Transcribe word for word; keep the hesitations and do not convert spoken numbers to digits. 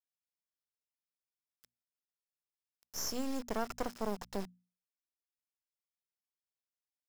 синий трактор фрукты